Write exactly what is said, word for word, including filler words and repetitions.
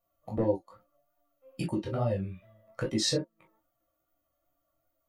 Kubok ikutin ayem ketisep